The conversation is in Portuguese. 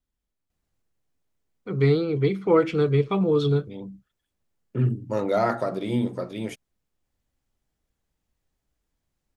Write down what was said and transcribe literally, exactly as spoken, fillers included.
É bem, bem forte, né? Bem famoso, né? Sim. Mangá, quadrinho, quadrinho.